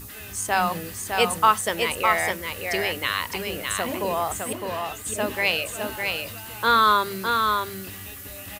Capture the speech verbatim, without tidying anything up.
So, mm-hmm. so it's awesome that, it's you're, awesome that you're doing that. Doing that. So cool. So cool. So great. So great. Um, um,